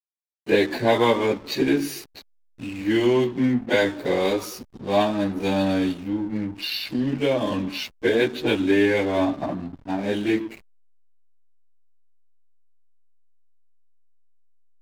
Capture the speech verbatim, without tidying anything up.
Der Kabarettist Jürgen Beckers war in seiner Jugend Schüler und später Lehrer am Heilig